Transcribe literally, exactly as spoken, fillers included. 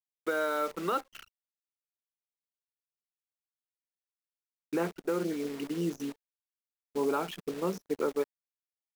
في النصر، لعب في الدوري الإنجليزي وما بيلعبش في النصر، يبقى